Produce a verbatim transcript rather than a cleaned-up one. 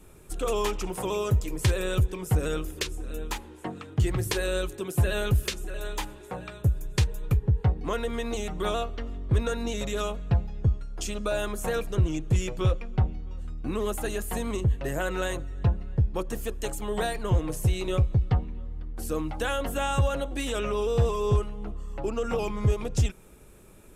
Scroll through my phone, keep myself to myself. Keep myself to myself. Money me need, bro, me no need you. Chill by myself, no need people. No say you see me, the handline. But if you text me right now, I'm seeing you. Sometimes I wanna be alone. Who no love me, make me chill.